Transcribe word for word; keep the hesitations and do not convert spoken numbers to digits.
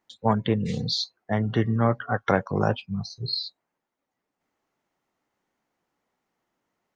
spontaneous, and did not attract large masses.